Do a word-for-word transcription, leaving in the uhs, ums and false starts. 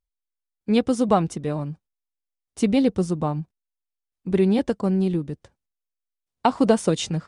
Не по зубам тебе он. Тебе ли по зубам? Брюнеток он не любит. А худосочных?